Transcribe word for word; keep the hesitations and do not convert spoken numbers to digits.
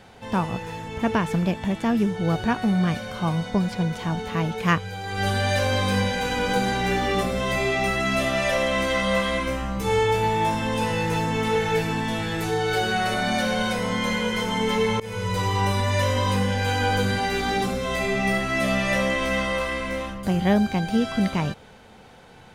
ต่อพระบาทสมเด็จพระเจ้าอยู่หัวพระองค์ใหม่ของปวงชนชาวไทยค่ะไปเริ่มกันที่คุณไก่